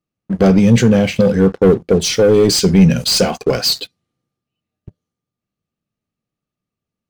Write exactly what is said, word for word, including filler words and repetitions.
by the international airport Bolshoye Savino, southwest.